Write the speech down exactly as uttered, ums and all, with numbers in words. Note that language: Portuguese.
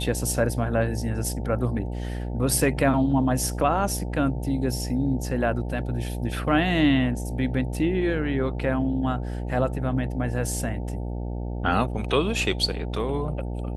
essas séries mais levezinhas assim pra dormir. Você quer uma mais clássica, antiga assim, sei lá, do tempo de, de Friends, Big Bang Theory, ou quer uma relativamente mais recente? Não, com todos os chips aí. Eu tô